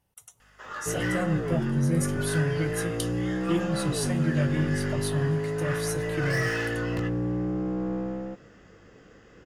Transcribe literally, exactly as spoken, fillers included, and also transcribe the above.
Certaines portent des inscriptions gothiques et une se singularise par son épitaphe circulaire.